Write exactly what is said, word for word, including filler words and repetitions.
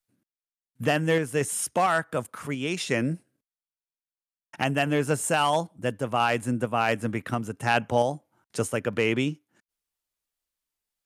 Then there's this spark of creation. And then there's a cell that divides and divides and becomes a tadpole, just like a baby.